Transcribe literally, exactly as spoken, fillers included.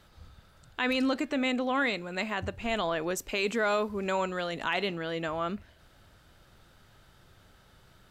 I mean, look at The Mandalorian when they had the panel. It was Pedro, who no one really... I didn't really know him.